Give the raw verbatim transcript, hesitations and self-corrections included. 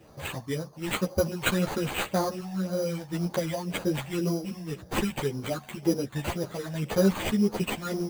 sobie. Jest to w pewnym sensie stan wynikający z wielu innych przyczyn, jak i genetycznych, ale najczęstszymi przyczynami